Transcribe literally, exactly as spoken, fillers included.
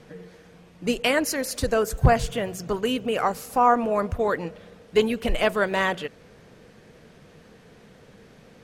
The answers to those questions, believe me, are far more important than you can ever imagine.